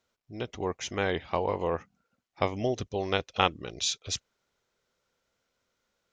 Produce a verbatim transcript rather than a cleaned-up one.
Networks may, however, have multiple net admins, especially